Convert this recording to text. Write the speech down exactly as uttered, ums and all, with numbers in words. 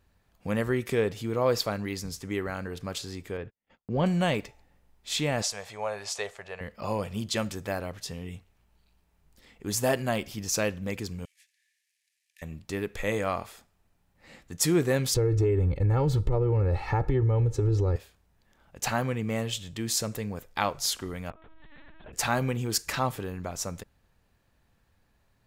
Whenever he could, he would always find reasons to be around her as much as he could. One night, she asked him if he wanted to stay for dinner. Oh, and he jumped at that opportunity. It was that night he decided to make his move. And did it pay off? The two of them started dating, and that was probably one of the happier moments of his life. A time when he managed to do something without screwing up. A time when he was confident about something.